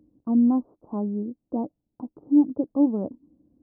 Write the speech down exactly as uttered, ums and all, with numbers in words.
I must tell you that I can't get over it.